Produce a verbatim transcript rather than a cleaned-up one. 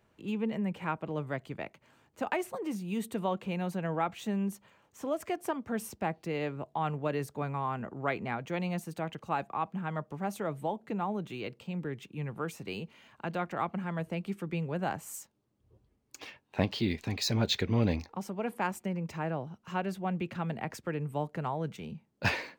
even in the capital of Reykjavik. So Iceland is used to volcanoes and eruptions. So let's get some perspective on what is going on right now. Joining us is Doctor Clive Oppenheimer, professor of volcanology at Cambridge University. Uh, Doctor Oppenheimer, thank you for being with us. Thank you. Thank you so much. Good morning. Also, what a fascinating title. How does one become an expert in volcanology?